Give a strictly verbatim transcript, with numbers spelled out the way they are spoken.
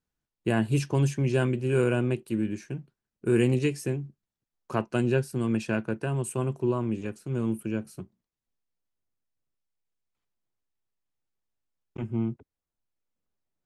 Yani hiç konuşmayacağın bir dili öğrenmek gibi düşün. Öğreneceksin, katlanacaksın o meşakkate ama sonra kullanmayacaksın ve unutacaksın. Hı hı.